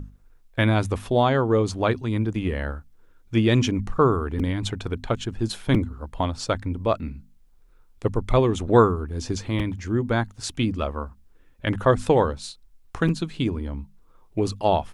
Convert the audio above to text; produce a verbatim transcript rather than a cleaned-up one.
and as the flyer rose lightly into the air, the engine purred in answer to the touch of his finger upon a second button. The propellers whirred as his hand drew back the speed lever, and Carthoris, Prince of Helium, was off